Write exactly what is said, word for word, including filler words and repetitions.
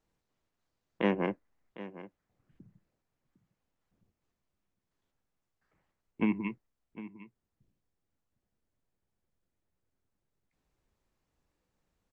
Uhum, uhum, uhum, uhum.